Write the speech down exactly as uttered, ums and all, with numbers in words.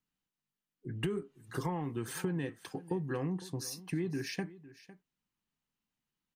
Deux grandes fenêtres oblongues sont situées de chaque côté.